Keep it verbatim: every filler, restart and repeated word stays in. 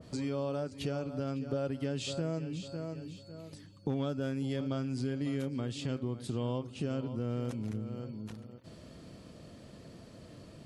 زیارت کردن، برگشتن، اومدن یه منزلی مشهد اتراق کردن.